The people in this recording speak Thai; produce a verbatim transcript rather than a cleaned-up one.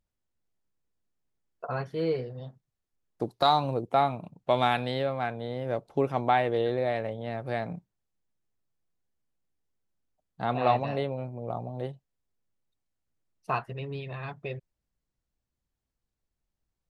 จระเข้เนี่ยถูกต้องถูกต้องประมาณนี้ประมาณนี้แบบพูดคำใบ้ไปเรื่อยๆอะไรเงี้ยเพื่อนอ่ะมึได้งลองบ้างได้ดิมึงมึงลองบ้างดิสัตว์ชนิดนี้นะครับเป็น